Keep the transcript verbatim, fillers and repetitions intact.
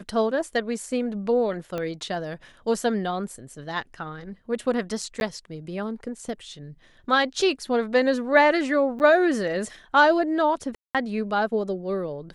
told us that we seemed born for each other, or some nonsense of that kind, which would have distressed me beyond conception. My cheeks would have been as red as your roses. I would not have had you by for the world.